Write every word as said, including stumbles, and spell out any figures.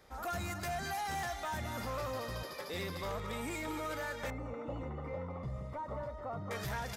कोई देले बारू हो ए बबी मोरा दिल के काजर क के